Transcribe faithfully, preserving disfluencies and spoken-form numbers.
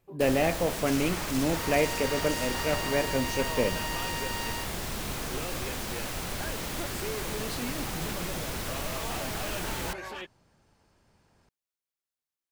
The lack of funding, no flight-capable aircraft were constructed.